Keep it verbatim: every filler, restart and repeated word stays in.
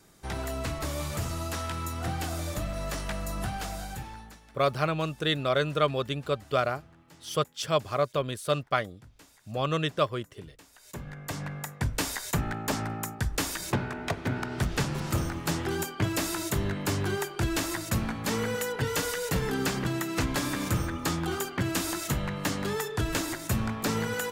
ପ୍ରଧାନମନ୍ତ୍ରୀ ନରେନ୍ଦ୍ର ମୋଦୀଙ୍କ ଦ୍ୱାରା ସ୍ୱଚ୍ଛ ଭାରତ ମିଶନ ପାଇଁ ମନୋନୀତ ହୋଇଥିଲେ ।